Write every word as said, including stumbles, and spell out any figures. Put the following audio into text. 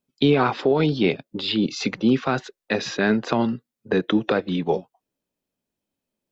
Iafoje ĝi signifas esencon de tuta vivo.